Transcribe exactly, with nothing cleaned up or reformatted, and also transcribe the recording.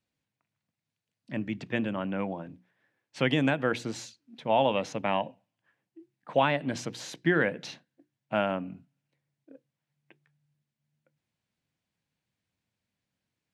and be dependent on no one. So again, that verse is to all of us about quietness of spirit. Um,